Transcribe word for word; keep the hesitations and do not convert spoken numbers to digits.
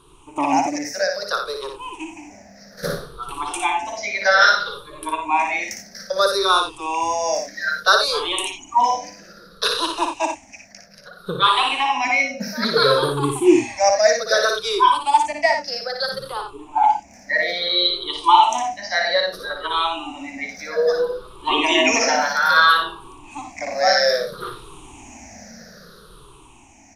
Nah, kira-kira emang capek kan? Masih ngantuk sih kita. Kemarin. Masih ngantuk. Tadi. Kalian itu. Kadang kita kemarin. Ngapain begadang Ki? Aku balas dendam Ki, buat balas dendam. Dari ya semalam lah kita seharian begadang, nontonin review, lihat kesalahan. Keren.